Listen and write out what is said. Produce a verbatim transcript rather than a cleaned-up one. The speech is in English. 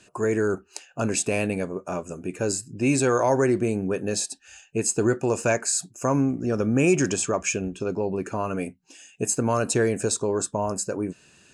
greater understanding of, of them, because these are already being witnessed. It's the ripple effects from, you know, the major disruption to the global economy. It's the monetary and fiscal response that we've